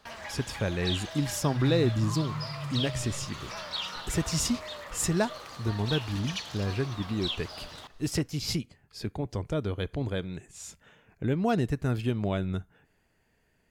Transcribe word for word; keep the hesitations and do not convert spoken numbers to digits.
Cette falaise, il semblait, disons, inaccessible. « C'est ici ? C'est là ?» demanda Billy, la jeune bibliothèque. « C'est ici !» se contenta de répondre Emnès. Le moine était un vieux moine.